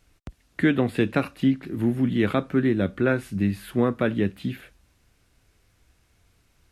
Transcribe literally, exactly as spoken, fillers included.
que dans cet article vous vouliez rappeler la place des soins palliatifs.